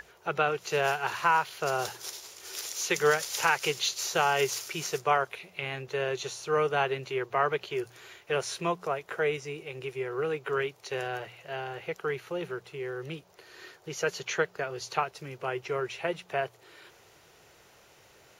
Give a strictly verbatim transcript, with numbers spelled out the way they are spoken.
about uh, a half uh, cigarette packaged size piece of bark and uh, just throw that into your barbecue. It'll smoke like crazy and give you a really great uh, uh, hickory flavor to your meat. At least that's a trick that was taught to me by George Hedgepeth.